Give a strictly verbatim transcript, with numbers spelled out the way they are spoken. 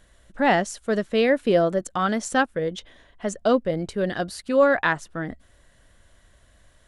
Press for the fair field its honest suffrage has opened to an obscure aspirant.